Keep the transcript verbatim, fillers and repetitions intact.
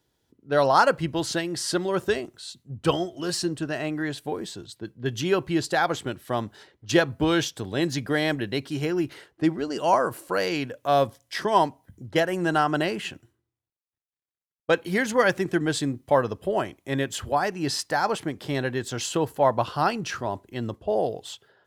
there are a lot of people saying similar things. Don't listen to the angriest voices. The, the G O P establishment, from Jeb Bush to Lindsey Graham to Nikki Haley, they really are afraid of Trump getting the nomination. But here's where I think they're missing part of the point, and it's why the establishment candidates are so far behind Trump in the polls.